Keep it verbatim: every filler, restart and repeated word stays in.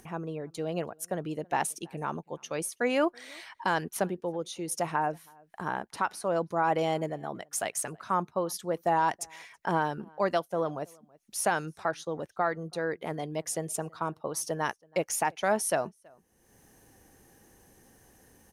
how many you're doing and what's going to be the best economical choice for you. Um, some people will choose to have uh, topsoil brought in, and then they'll mix like some compost with that, um, or they'll fill them with some partial with garden dirt and then mix in some compost and that, et cetera. So